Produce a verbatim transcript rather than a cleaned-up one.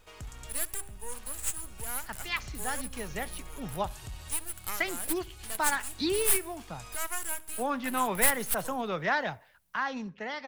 Até a cidade que exerce o voto, sem custo para ir e voltar. Onde não houver estação rodoviária, a entrega